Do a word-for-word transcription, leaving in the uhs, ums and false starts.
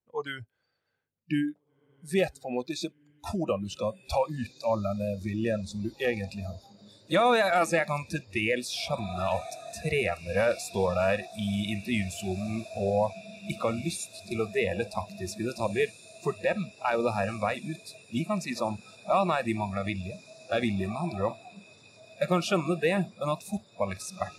og du, du vet på en måte ikke hvordan du skal ta ut all denne viljen som du egentlig har. Ja, jeg, altså jeg kan til dels skjønne at trenere står der i intervjusonen og ikke har lyst til å dele taktiske detaljer. For dem er jo det her en vei ut. De kan si sånn, ja nei, de mangler vilje. Det er viljen det handler om. Jeg kan skjønne det, men at fotballeksperter